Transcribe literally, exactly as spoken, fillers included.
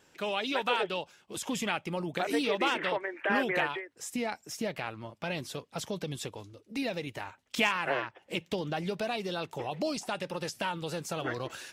Io vado, scusi un attimo Luca, io vado, Luca, stia, stia calmo, Parenzo, ascoltami un secondo, di la verità, chiara eh. e tonda agli operai dell'Alcoa, voi state protestando senza lavoro